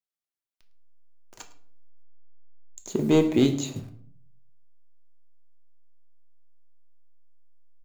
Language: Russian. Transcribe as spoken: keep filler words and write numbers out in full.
Тебе пить.